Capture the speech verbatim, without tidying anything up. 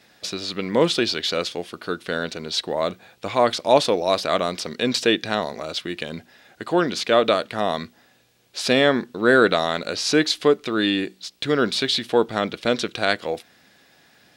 This has been mostly successful for Kirk Ferentz and his squad. The Hawks also lost out on some in-state talent last weekend. According to Scout dot com, Sam Raridon, a six foot three, two hundred sixty-four pound defensive tackle,